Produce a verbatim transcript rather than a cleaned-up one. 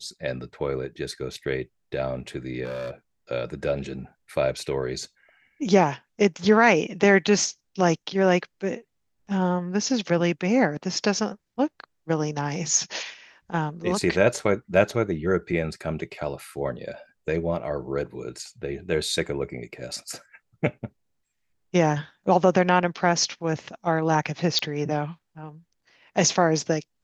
and the toilet just goes straight down to the uh, uh, the dungeon, five stories. Yeah, it. You're right. They're just like you're like, but um, this is really bare. This doesn't look really nice. Um, you look... see, that's why that's why the Europeans come to California. They want our redwoods. They they're sick of looking at castles. Yeah, although they're not impressed with our lack of history, though, um, as far as like